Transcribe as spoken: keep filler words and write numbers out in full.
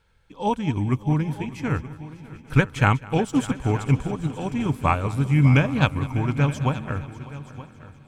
Audio recording feature. Clipchamp also supports important audio files that you may have recorded elsewhere.